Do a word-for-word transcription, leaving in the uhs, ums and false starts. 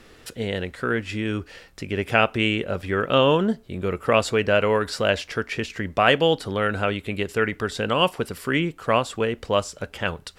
and encourage you to get a copy of your own. You can go to crossway.org slash church history Bible to learn how you can get thirty percent off with a free Crossway Plus account.